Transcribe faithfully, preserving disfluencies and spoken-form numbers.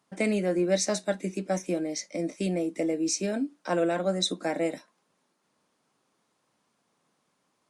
Ha tenido diversas participaciones en cine y televisión a lo largo de su carrera.